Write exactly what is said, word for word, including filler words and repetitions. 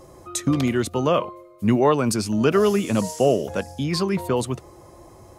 two meters below. New Orleans is literally in a bowl that easily fills with